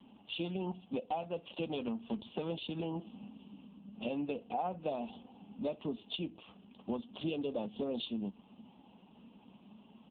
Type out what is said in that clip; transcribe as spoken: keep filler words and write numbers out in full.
shillings, the other three hundred forty-seven shillings, and the other that was cheap was three hundred seven shillings.